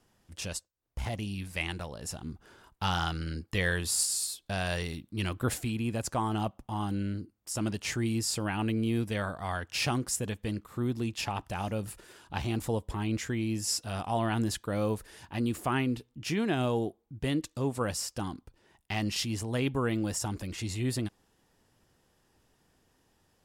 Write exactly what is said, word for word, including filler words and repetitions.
just petty vandalism. Um, there's, uh, you know, graffiti that's gone up on some of the trees surrounding you. There are chunks that have been crudely chopped out of a handful of pine trees uh, all around this grove. And you find Juno bent over a stump, and she's laboring with something. She's using